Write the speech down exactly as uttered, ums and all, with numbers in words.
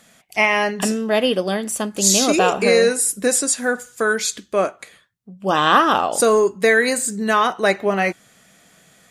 And I'm ready to learn something new about her. Is, this is her first book. Wow. So there is not, like, when I